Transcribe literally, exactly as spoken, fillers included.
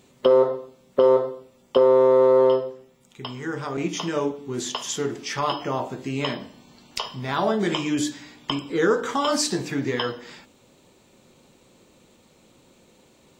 Can you hear how each note was sort of chopped off at the end? Now I'm going to use the air constant through there